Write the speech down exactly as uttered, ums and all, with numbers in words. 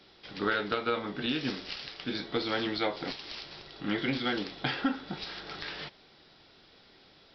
Говорят, да-да, мы приедем, позвоним завтра. Никто не звонит.